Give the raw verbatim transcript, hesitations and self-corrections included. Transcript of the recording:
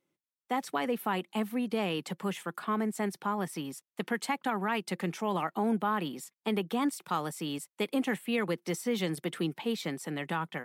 That's why they fight every day to push for common-sense policies that protect our right to control our own bodies and against policies that interfere with decisions between patients and their doctor.